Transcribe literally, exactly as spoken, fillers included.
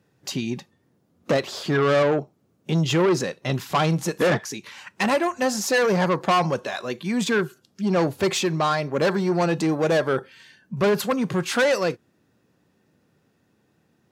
guaranteed that Hero enjoys it and finds it yeah. sexy. And I don't necessarily have a problem with that. Like, use your, you know, fiction mind, whatever you want to do, whatever. But it's when you portray it like